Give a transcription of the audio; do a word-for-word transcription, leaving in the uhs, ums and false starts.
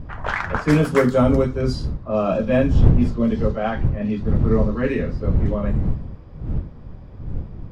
As soon as we're done with this uh, event, he's going to go back and he's going to put it on the radio. So if you want to